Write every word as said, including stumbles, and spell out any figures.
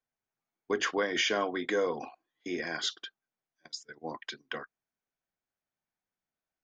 "Which way shall we go?" he asked, as they walked in darkness.